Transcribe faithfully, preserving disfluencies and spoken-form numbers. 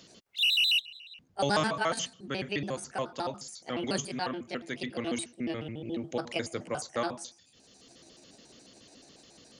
Olá, Vasco, bem-vindo ao Scout Talks. É um gosto enorme ter-te aqui connosco no, no podcast da ProScouts.